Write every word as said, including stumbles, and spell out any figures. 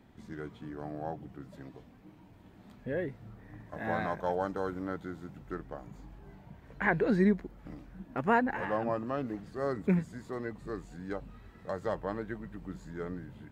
sira chi vamwe vakutodzinga. Hey. Hapana akawanda wachina tese titori pansi. Ah, ndoziripo. Hapana. Vamwe mai nekusanzwisisa nekusaziya asi hapana chekuti kuziya nezvi.